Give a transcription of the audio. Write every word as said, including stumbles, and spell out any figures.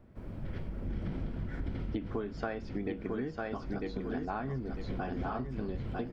Die Polizei ist wieder gewillt, noch dazu in der Lage, mit freien Namen vernünftig